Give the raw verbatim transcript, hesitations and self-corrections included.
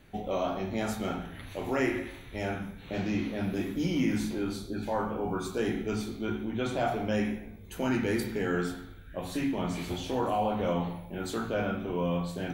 uh, enhancement of rate, and and the and the ease is is hard to overstate. This we just have to make twenty base pairs of sequences, a short oligo, and insert that into a standard